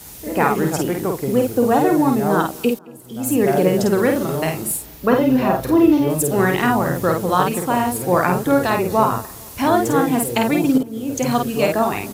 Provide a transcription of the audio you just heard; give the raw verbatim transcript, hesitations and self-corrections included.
Workout routine. With the weather warming up, it's easier to get into the rhythm of things. Whether you have twenty minutes or an hour for a Pilates class or outdoor guided walk, Peloton has everything you need to help you get going.